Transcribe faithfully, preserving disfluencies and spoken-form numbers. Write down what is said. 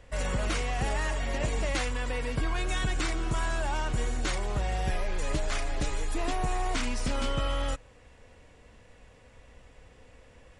Now baby, you ain't gotta give my love in no way. Daddy's home.